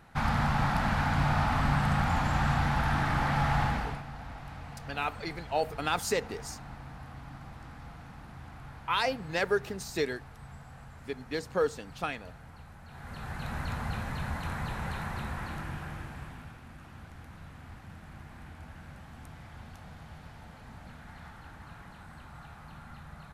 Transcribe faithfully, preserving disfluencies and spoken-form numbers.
And I've even often, and I've said this, I never considered that this person, China,